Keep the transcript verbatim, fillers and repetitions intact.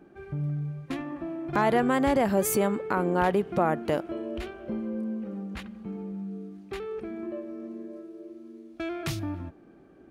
അരമന രഹസ്യം അങ്ങാടിപ്പാട്ട്.